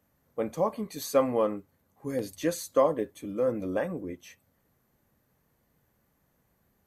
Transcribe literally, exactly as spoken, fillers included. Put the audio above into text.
When talking to someone who has just started to learn the language,